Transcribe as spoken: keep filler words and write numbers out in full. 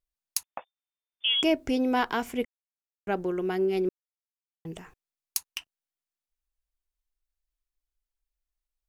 Ke piny ma Afrika rabolo mang'eny ma oganda.